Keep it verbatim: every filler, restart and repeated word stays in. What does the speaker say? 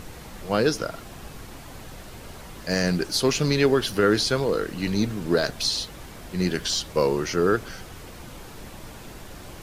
Why is that? And social media works very similar. You need reps. You need exposure.